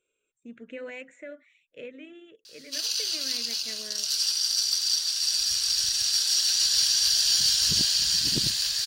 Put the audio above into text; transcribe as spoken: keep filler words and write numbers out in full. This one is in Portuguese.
Sim, porque o Excel, ele, ele não tem mais aquela